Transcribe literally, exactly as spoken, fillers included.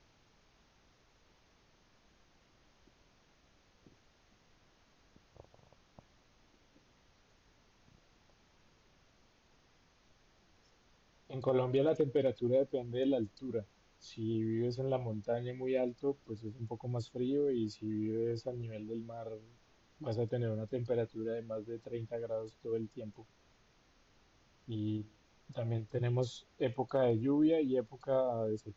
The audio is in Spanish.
En Colombia la temperatura depende de la altura. Si vives en la montaña muy alto, pues es un poco más frío y si vives a nivel del mar, vas a tener una temperatura de más de treinta grados todo el tiempo. Y también tenemos época de lluvia y época de sequía.